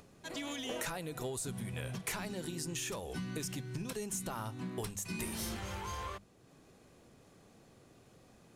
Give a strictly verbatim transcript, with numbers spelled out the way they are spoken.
Juli. Keine große Bühne, keine Riesenshow. Es gibt nur den Star und dich.